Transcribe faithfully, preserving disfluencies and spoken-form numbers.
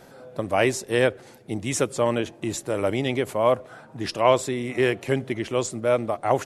dann weiß er, in dieser Zone ist Lawinengefahr, die Straße könnte geschlossen werden, der